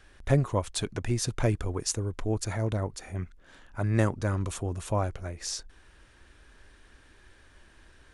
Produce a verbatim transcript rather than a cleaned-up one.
Pencroff took the piece of paper which the reporter held out to him, and knelt down before the fireplace.